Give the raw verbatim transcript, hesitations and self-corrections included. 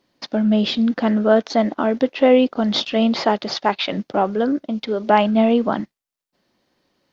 Transformation converts an arbitrary constraint satisfaction problem into a binary one.